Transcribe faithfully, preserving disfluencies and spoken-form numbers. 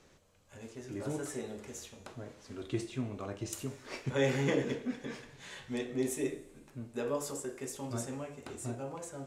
Avec les autres, les ah, autres. Ça c'est une autre question. Ouais, c'est une autre question dans la question. mais mais c'est d'abord sur cette question de ouais. c'est moi et c'est ouais. pas moi, c'est un